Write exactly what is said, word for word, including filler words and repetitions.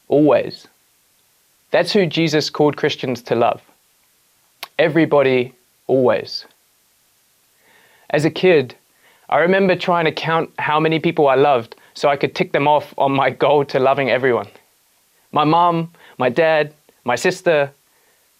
always. That's who Jesus called Christians to love. Everybody, always. As a kid, I remember trying to count how many people I loved so I could tick them off on my goal to loving everyone. My mom, my dad, my sister,